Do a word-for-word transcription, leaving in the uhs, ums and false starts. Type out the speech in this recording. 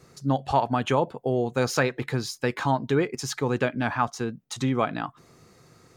not part of my job, or they'll say it because they can't do it. It's a skill they don't know how to, to do right now.